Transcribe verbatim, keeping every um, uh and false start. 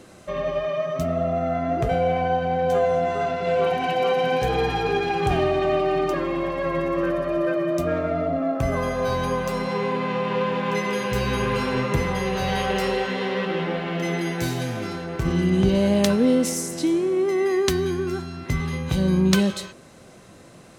The air is still, and yet